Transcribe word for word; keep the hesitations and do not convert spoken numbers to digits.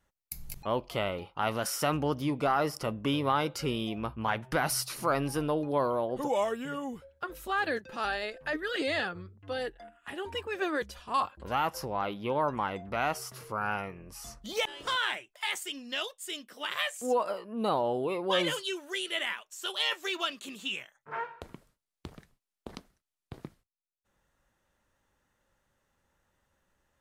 Okay, I've assembled you guys to be my team, my best friends in the world. Who are you? I'm flattered, Pi. I really am, but I don't think we've ever talked. That's why you're my best friends. Yeah, Pi! Passing notes in class? Well, no, it was... Why don't you read it out so everyone can hear?